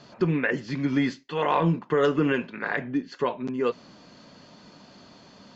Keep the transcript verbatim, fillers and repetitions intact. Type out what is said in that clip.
The amazingly strong President Magnus from New